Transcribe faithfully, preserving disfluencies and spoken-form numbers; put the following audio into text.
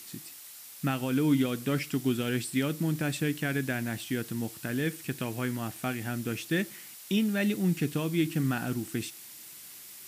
مقاله و یادداشت و گزارش زیاد منتشر کرده در نشریات مختلف، کتاب‌های موفقی هم داشته. این ولی اون کتابیه که معروفش.